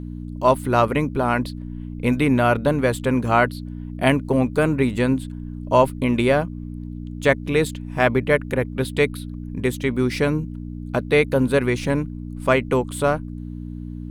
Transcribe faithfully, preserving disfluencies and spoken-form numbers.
of flowering plants in the northern Western Ghats and Konkan regions of India, checklist habitat characteristics, distribution ਅਤੇ conservation, phytoxa